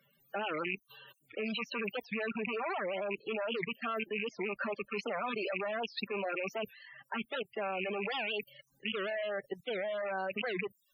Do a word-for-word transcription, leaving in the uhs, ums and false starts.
um, and you just sort of get to know who they are, and, you know, they become this real cult of personality around supermodels. And I think, um, in a way, there are, there are uh, very good